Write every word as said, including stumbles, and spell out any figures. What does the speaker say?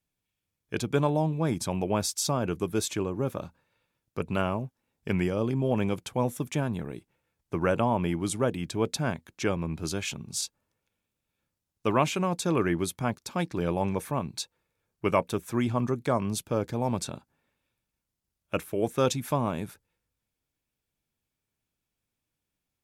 It had been a long wait on the west side of the Vistula River, but now, in the early morning of twelfth of January, the Red Army was ready to attack German positions. The Russian artillery was packed tightly along the front, with up to three hundred guns per kilometre. At four thirty-five,